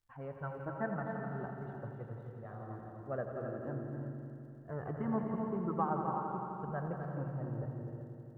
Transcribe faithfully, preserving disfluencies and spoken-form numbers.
حياتنا وذكرنا شيء هلا بيشبه كذا الشيء عن الولد ولا الام. قد ايه مرتبطين ببعض، كيف بدنا نكسر هال